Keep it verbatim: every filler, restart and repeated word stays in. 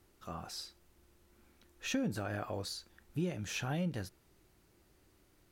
Gras. Schön sah er aus, wie er im Schein der